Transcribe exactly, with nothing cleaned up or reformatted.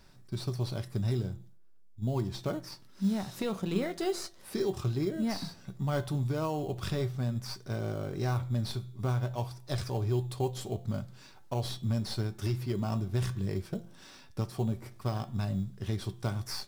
Dus dat was eigenlijk een hele mooie start. Ja, veel geleerd dus. Veel geleerd, ja. Maar toen wel op een gegeven moment, uh, ja, mensen waren echt al heel trots op me als mensen drie, vier maanden wegbleven. Dat vond ik qua mijn resultaat